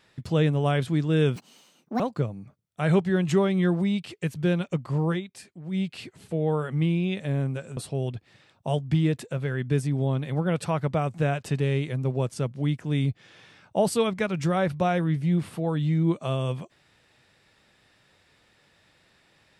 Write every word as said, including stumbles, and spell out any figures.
We play in the lives we live. Welcome. I hope you're enjoying your week. It's been a great week for me and the household, albeit a very busy one. And we're going to talk about that today in the What's Up Weekly. Also, I've got a drive-by review for you of